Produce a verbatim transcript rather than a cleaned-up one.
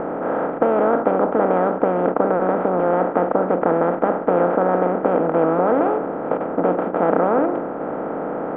pero tengo planeado pedir con una señora tacos de canasta, pero solamente de mole, de chicharrón